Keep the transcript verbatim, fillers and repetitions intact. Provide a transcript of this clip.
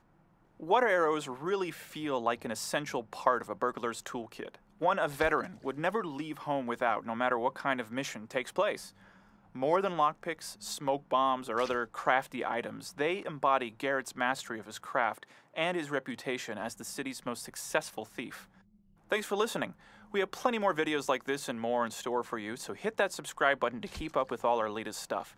Water arrows really feel like an essential part of a burglar's toolkit. One a veteran would never leave home without, no matter what kind of mission takes place. More than lockpicks, smoke bombs, or other crafty items, they embody Garrett's mastery of his craft and his reputation as the city's most successful thief. Thanks for listening. We have plenty more videos like this and more in store for you, so hit that subscribe button to keep up with all our latest stuff.